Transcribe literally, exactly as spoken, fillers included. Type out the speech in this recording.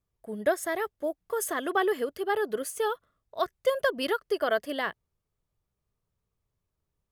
କୁଣ୍ଡ ସାରା ପୋକ ସାଲୁବାଲୁ ହେଉଥିବାର ଦୃଶ୍ୟ ଅତ୍ୟନ୍ତ ବିରକ୍ତିକର ଥିଲା।